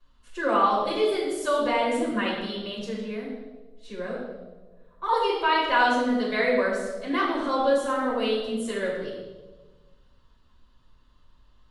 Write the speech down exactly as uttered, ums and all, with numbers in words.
After all, it isn't so bad as it might be, Major dear, she wrote. I'll get five thousand at the very worst, and that will help us on our way considerably.